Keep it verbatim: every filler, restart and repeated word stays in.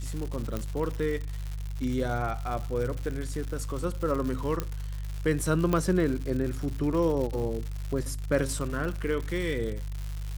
muchísimo con transporte y a, a poder obtener ciertas cosas, pero a lo mejor pensando más en el, en el futuro pues personal, creo que